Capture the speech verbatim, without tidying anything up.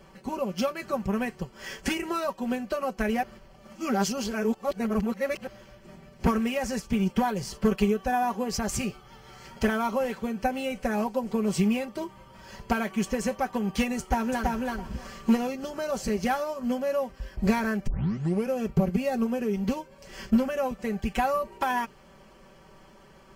Juro, yo me comprometo. Firmo documento notarial por medidas espirituales, porque yo trabajo es así. Trabajo de cuenta mía y trabajo con conocimiento para que usted sepa con quién está hablando. Está hablando. Le doy número sellado, número garantizado, número de por vida, número hindú, número autenticado para...